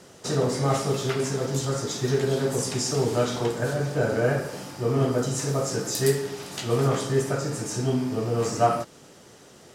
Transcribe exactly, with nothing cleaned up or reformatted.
osmnáctého července dva tisíce dvacet čtyři vydane pod spisovou značkou R M T V lomeno dva tisíce dvacet tři lomeno čtyři sta třicet sedm lomeno Z A P.